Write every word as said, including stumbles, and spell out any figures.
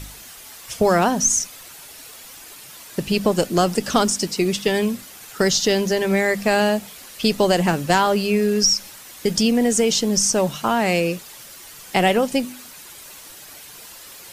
for us, the people that love the Constitution, Christians in America, people that have values. The demonization is so high, and I don't think